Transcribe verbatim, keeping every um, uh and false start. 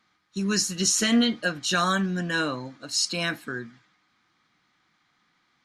He was the descendant of John Monod of Stamford.